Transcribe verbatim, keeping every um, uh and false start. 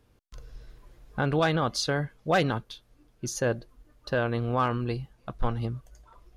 "And why not, sir, why not?" he said, turning warmly upon him.